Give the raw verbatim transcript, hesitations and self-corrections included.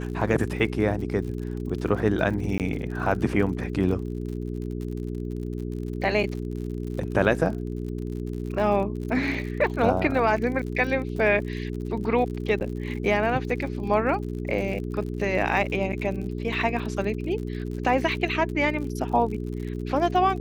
حاجة تتحكي يعني كده، بتروحي لأنهي حد فيهم تحكي له؟ تلاتة. التلاتة؟ اه احنا ممكن نبقى آه. قاعدين بنتكلم في في جروب كده. يعني انا افتكر في مره آه، كنت ع- يعني كان في حاجه حصلت لي، كنت عايزه احكي لحد يعني من صحابي، فانا طبعا